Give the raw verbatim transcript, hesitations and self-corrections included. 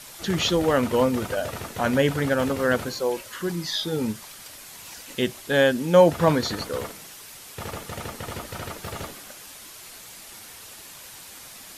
too sure where I'm going with that. I may bring out another episode pretty soon. It uh, no promises though.